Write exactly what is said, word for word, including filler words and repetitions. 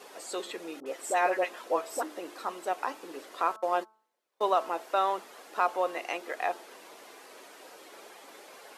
a social media Saturday, or if something comes up, I can just pop on, pull up my phone, pop on the Anchor F